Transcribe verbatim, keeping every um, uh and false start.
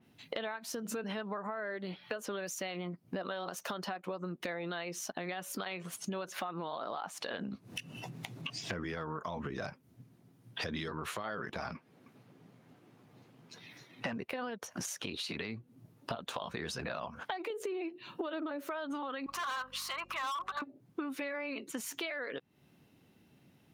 interactions with him were hard. That's what I was saying, that my last contact wasn't very nice. I guess nice to know it's fun while it lasted. Have you ever, oh yeah, have you ever fired a gun? And became a skate shooting about twelve years ago. I could see one of my friends wanting to shake out. I'm very scared.